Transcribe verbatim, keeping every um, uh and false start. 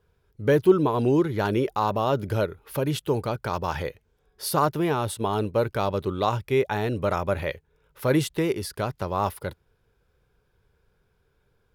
بیت المعمور یعنی آباد گھر فرشتوں کا کعبہ ہے۔ ساتویں آسمان پر کعبۃ اللہ کے عین برابر ہے، فرشتے اس کا طواف کر